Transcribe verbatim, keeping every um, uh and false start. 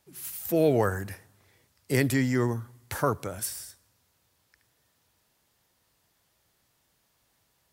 forward into your purpose.